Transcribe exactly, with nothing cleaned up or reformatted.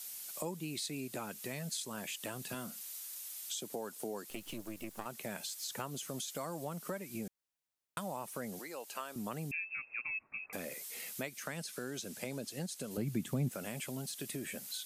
odc.dance slash downtown. Support for K Q V D podcasts comes from Star One Credit Union, now offering real-time money pay. Make transfers and payments instantly between financial institutions.